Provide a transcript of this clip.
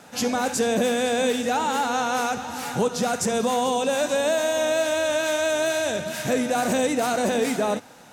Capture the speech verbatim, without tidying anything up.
حکمت حیدر حجت بالغه حیدر حیدر حیدر